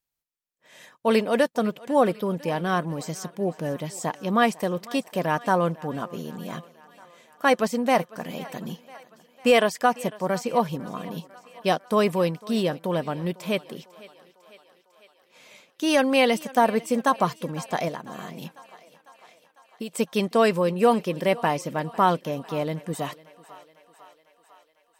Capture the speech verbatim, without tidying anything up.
Olin odottanut puoli tuntia naarmuisessa puupöydässä ja maistellut kitkerää talon punaviiniä. Kaipasin verkkareitani. Vieras katse porasi ohi muani ja toivoin Kiian tulevan nyt heti. Kiian mielestä tarvitsin tapahtumista elämääni. Itsekin toivoin jonkin repäisevän palkeen kielen pysähtyä.